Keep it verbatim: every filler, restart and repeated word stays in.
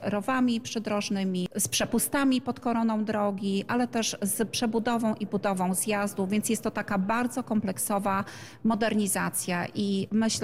rowami przydrożnymi, z przepustami pod koroną drogi, ale też z przebudową i budową zjazdu, więc jest to taka bardzo kompleksowa modernizacja i myślę,